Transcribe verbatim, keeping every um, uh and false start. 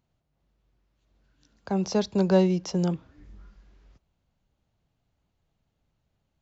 концерт наговицына